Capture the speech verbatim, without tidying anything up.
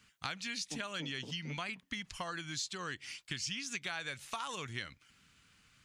I'm just telling you, he might be part of the story because he's the guy that followed him.